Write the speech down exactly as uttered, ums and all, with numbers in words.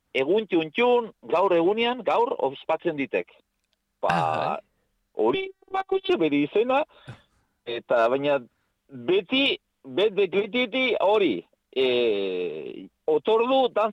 egun txuntxun, gaur egunean, gaur ospatzen ditek. Ba, hori bakotxe bere izena, eta baina beti, bet bekrititi hori, e, otordu dan